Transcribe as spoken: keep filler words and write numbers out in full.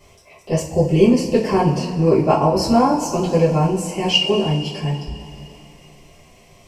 Das Problem ist bekannt, nur über Ausmaß und Relevanz herrscht Uneinigkeit.